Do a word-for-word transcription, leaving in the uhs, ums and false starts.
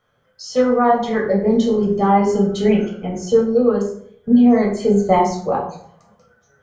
Sir Roger eventually dies of drink and Sir Lewis inherits his vast wealth.